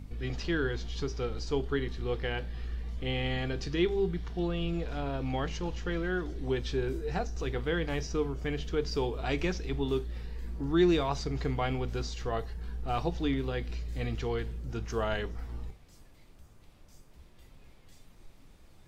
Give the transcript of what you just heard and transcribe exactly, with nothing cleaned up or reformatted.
the interior is just uh, so pretty to look at. And uh, today we'll be pulling a uh, Marshall trailer, which is, it has like a very nice silver finish to it, so I guess it will look really awesome combined with this truck. Uh, hopefully you like and enjoyed the drive.